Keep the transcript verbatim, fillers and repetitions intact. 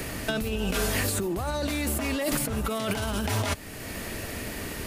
আমি সোয়ালি সিলেকশন করা